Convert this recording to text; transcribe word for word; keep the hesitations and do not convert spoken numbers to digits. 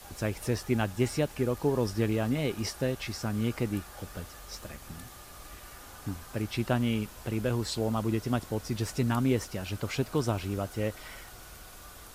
Keď sa ich cesty na desiatky rokov rozdelia, nie je isté, či sa niekedy opäť stretnú. Pri čítaní príbehu Slona budete mať pocit, že ste na mieste a že to všetko zažívate.